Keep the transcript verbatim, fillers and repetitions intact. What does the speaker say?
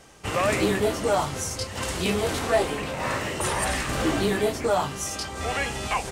Right. Unit lost. Unit ready. Unit lost. Moving out.